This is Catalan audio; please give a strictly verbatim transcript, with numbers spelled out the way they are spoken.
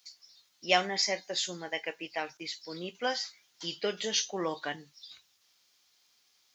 Hi ha una certa suma de capitals disponibles i tots es col·loquen.